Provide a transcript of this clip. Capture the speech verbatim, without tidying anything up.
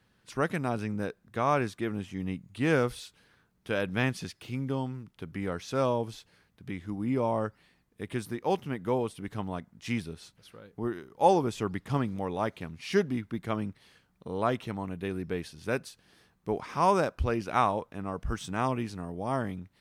It's recognizing that God has given us unique gifts to advance his kingdom, to be ourselves, to be who we are, because the ultimate goal is to become like Jesus. That's right. We're, all of us are becoming more like him, should be becoming like him on a daily basis. That's, but how that plays out in our personalities and our wiring